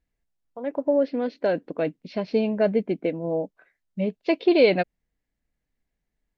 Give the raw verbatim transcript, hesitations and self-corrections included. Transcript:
子猫保護しましたとか言って写真が出てても、めっちゃ綺麗な